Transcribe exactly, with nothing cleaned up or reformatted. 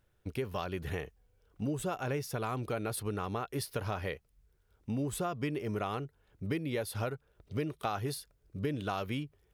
کے والد ہیں۔ موسیٰ علیہ السلام کا نسب نامہ اس طرح ہے: موسیٰ بن عمران بن یصہر بن قاہث بن لاوی